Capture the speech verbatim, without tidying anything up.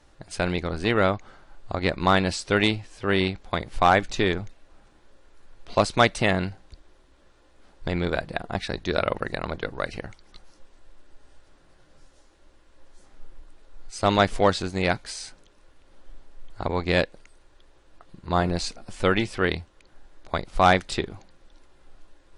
and set them equal to zero, I'll get minus thirty-three point five two plus my ten. Let me move that down. Actually, do that over again. I'm going to do it right here. Sum my forces in the x. I will get minus thirty-three point five two